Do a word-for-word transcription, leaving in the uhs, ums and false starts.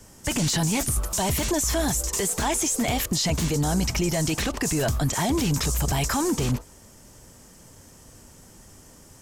Beginn schon jetzt bei Fitness First. Bis dreißigsten elften schenken wir Neumitgliedern die Clubgebühr und allen, die im Club vorbeikommen, den